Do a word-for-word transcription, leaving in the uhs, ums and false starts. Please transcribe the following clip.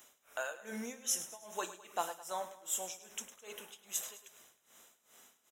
Euh, le mieux, c'est de ne pas envoyer, par exemple, son jeu tout prêt, tout illustré, tout